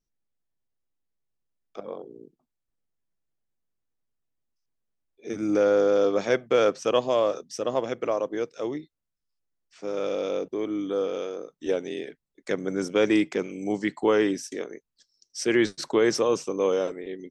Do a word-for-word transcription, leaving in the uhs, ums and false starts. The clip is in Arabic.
آه، ال- بحب بصراحة بصراحة بحب العربيات قوي. فدول آه، يعني كان بالنسبة لي كان موفي كويس يعني، سيريز كويسة أصلا، لو يعني